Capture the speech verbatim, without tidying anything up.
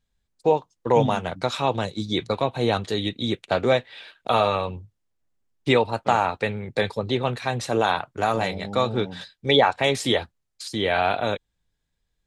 พวกโรอืมันอ่ะก็มเข้ามาอียิปต์แล้วก็พยายามจะยึดอียิปต์แต่ด้วยเอ่อคลีโอพัตราครับเป็นเป็นคนที่ค่อนข้างฉลาดแล้วอะอ๋ไรเงี้ยก็คืออไม่อยากให้เสียเสีย